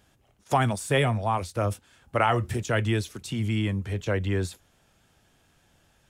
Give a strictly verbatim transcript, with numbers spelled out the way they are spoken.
final say on a lot of stuff, but I would pitch ideas for T V and pitch ideas